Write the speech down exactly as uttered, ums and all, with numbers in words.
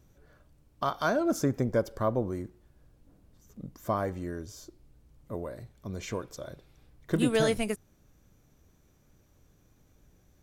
I honestly think that's probably five years away on the short side. Could you be really ten. think it's